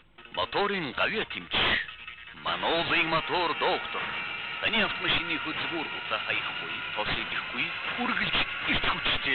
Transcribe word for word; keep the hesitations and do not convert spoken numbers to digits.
Motoring qaviya timchi. Manozing motor doktor. Tani avtomashini hujbur utsa hayxuy, tosidixuy, urgilch ichkuchti.